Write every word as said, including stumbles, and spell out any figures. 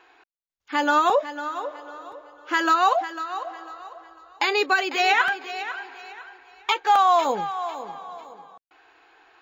Hello? Hello? Hello? Hello? Anybody there? Echo!